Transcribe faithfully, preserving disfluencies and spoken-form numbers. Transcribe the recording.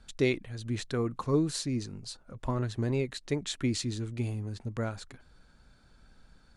state has bestowed closed seasons upon as many extinct species of game as Nebraska.